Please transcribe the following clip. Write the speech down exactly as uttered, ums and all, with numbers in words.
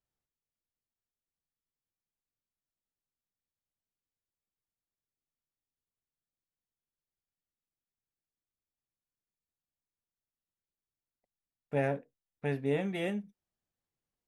Pues, pues bien, bien.